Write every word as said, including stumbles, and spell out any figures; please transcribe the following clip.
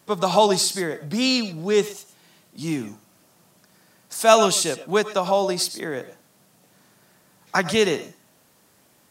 of the Holy Spirit be with you. Fellowship with the Holy Spirit. I get it.